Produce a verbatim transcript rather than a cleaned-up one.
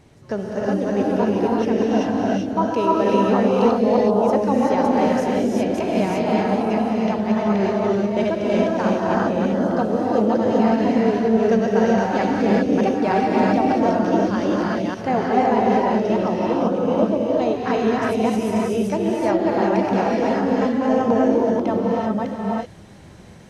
Cần phải có những biện pháp kiểm soát. Hoa Kỳ và Liên Hợp Quốc sẽ không giảm tài sản các giải hai nghìn không trăm hai mươi để có thể tạo hệ công ứng từ năm hai nghìn không trăm hai mươi. Cần phải giảm thiểu các giải trong các bệnh khí thải theo quy định khí hậu của Liên Hợp Quốc hay i pê xê. Các nước giàu phải các giải hai mươi bốn phần trăm